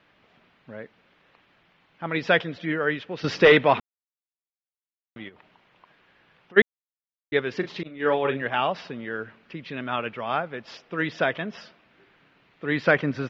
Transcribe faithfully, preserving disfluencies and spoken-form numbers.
right? How many seconds do you, are you supposed to stay behind you? Three. You have a sixteen-year-old in your house and you're teaching him how to drive. It's three seconds. Three seconds is